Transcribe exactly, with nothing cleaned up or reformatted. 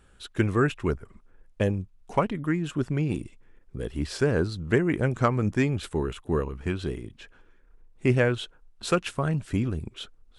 conversed with him, and quite agrees with me that he says very uncommon things for a squirrel of his age. He has such fine feelings,